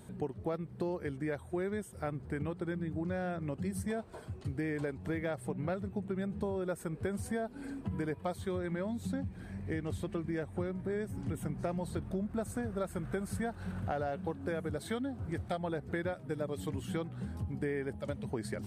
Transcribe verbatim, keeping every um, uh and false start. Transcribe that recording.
por cuanto el día jueves, ante no tener ninguna noticia de la entrega formal del cumplimiento de la sentencia del espacio eme once, eh, nosotros el día jueves presentamos el cúmplice de la sentencia a la Corte de Apelaciones y estamos a la espera de la resolución del estamento judicial.